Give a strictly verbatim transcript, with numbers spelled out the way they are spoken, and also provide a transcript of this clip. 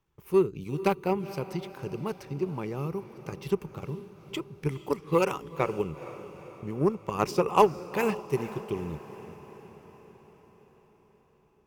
یوٗتاہ کم سطحٕچ خدمت ہٕنٛدِ معیارک تجربہٕ کرن چھ بالکل حیران کروُن۔ میون پارسل آو غلط طریقہٕ تُلنہٕ۔